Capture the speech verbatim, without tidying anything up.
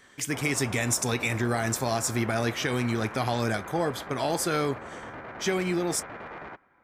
makes the case against like Andrew Ryan's philosophy by like showing you like the hollowed out corpse, but also showing you little